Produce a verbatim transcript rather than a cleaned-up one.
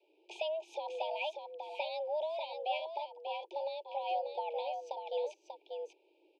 शब्दलाई साँगुरो र व्यापक अर्थमा प्रयोग गर्न सकिन्छ।